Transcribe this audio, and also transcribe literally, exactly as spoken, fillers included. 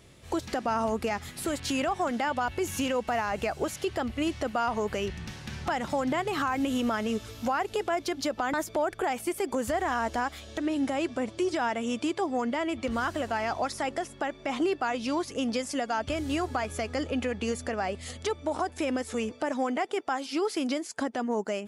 कुछ तबाह हो गया। सोइचिरो होंडा वापस जीरो पर आ गया, उसकी कंपनी तबाह हो गई। पर होंडा ने हार नहीं मानी। वार के बाद जब जापान ट्रांसपोर्ट क्राइसिस से गुजर रहा था, महंगाई बढ़ती जा रही थी, तो होंडा ने दिमाग लगाया और साइकिल्स पर पहली बार यूज इंजन्स लगा के न्यू बाइसाइकिल इंट्रोड्यूस करवाई, जो बहुत फेमस हुई। पर होंडा के पास यूज इंजन्स खत्म हो गए।